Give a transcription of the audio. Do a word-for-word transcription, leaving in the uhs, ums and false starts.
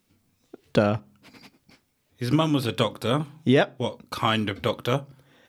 Duh. His mum was a doctor. Yep. What kind of doctor?